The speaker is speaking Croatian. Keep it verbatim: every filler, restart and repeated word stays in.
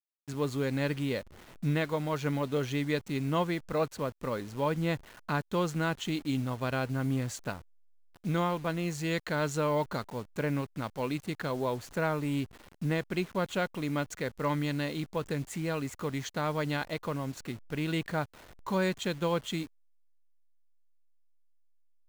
izvozu energije, nego možemo doživjeti novi procvat proizvodnje, a to znači i nova radna mjesta. No Albanese je kazao kako trenutna politika u Australiji ne prihvaća klimatske promjene i potencijal iskorištavanja ekonomskih prilika koje će doći